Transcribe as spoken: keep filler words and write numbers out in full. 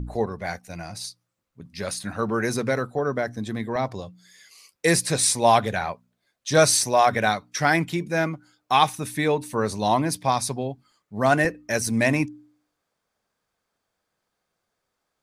quarterback than us, with Justin Herbert is a better quarterback than Jimmy Garoppolo, is to slog it out. Just slog it out. Try and keep them off the field for as long as possible. Run it as many